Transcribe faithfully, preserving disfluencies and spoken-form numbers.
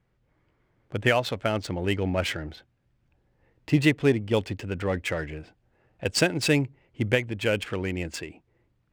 But they also found some illegal mushrooms. T J pleaded guilty to the drug charges. At sentencing, he begged the judge for leniency.